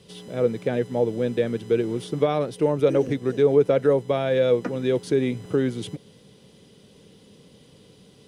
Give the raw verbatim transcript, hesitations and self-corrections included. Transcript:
out in the county from all the wind damage, but it was some violent storms I know people are dealing with. I drove by uh, one of the Elk City crews this morning.